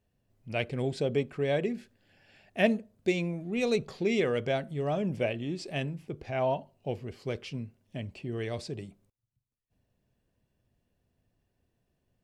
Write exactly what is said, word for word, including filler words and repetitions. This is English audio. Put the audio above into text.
They can also be creative and being really clear about your own values and the power of reflection and curiosity.